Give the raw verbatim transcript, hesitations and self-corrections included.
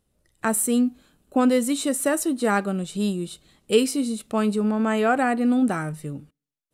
Assim, quando existe excesso de água nos rios, estes dispõem de uma maior área inundável.